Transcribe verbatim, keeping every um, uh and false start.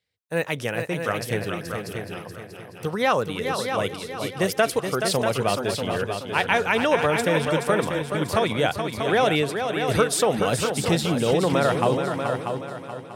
And again, I think Browns fans would be Browns fans. The reality is, like, like this, that's what hurts so much about this year. I, I, I know a Browns fan is a good friend of mine. He would tell you, yeah. The reality is, it hurts so much because you know, no matter how